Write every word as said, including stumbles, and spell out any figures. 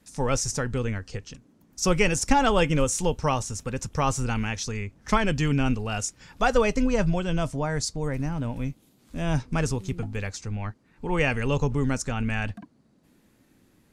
for us to start building our kitchen. So again, it's kind of like, you know, a slow process, but it's a process that I'm actually trying to do nonetheless. By the way, I think we have more than enough wire spool right now, don't we? Eh, might as well keep a bit extra more. What do we have here? Local boom rat's gone mad.